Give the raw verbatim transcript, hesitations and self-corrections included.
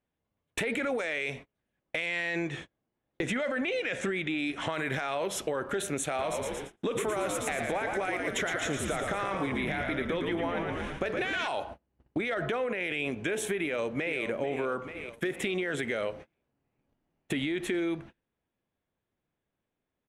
take it away, and if you ever need a three D haunted house or a Christmas house, look for us at blacklight attractions dot com. We'd be happy to build you one. But now, we are donating this video made over fifteen years ago to YouTube